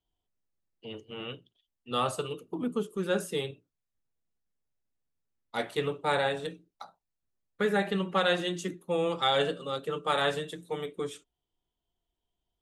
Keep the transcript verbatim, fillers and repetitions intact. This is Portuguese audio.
Uhum. Nossa, eu nunca comi cuscuz assim. Aqui no Pará, a gen- pois é, aqui no Pará a gente com, a- aqui no Pará a gente come cuscuz.